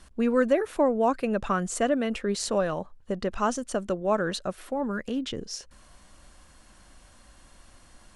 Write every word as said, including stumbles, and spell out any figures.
We were therefore walking upon sedimentary soil, the deposits of the waters of former ages.